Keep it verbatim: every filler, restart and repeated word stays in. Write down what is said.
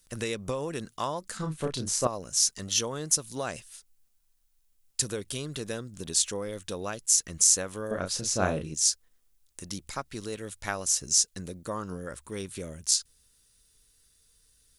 and they abode in all comfort and solace and joyance of life, till there came to them the destroyer of delights and severer of societies, the depopulator of palaces and the garnerer of graveyards.